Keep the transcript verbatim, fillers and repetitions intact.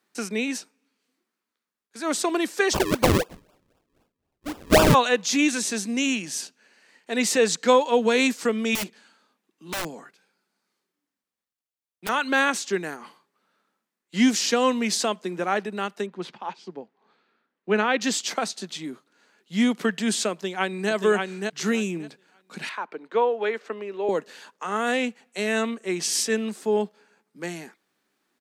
his knees? Because there were so many fish in the boat. Fall at Jesus' knees. And he says, go away from me, Lord. Not master now. You've shown me something that I did not think was possible. When I just trusted you, you produced something I never, I never dreamed could happen. Go away from me, Lord. I am a sinful man.